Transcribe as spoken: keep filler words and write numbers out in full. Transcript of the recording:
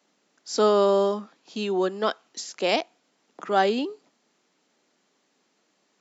So he will not scared crying?